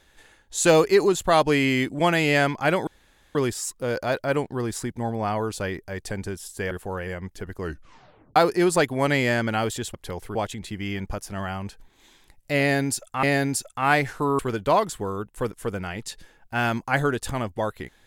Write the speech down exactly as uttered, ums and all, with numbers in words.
So it was probably one a.m. I don't really, uh, I, I don't really sleep normal hours. I, I tend to stay up at four a.m. typically. I, it was like one a.m. and I was just up till three watching T V and putzing around. And, and I heard, for the dogs were, for the, for the night, um, I heard a ton of barking.